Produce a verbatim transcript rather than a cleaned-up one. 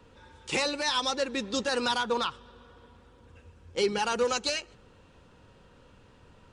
খেলবে আমাদের বিদ্যুতের ম্যারাডোনা। এই ম্যারাডোনাকে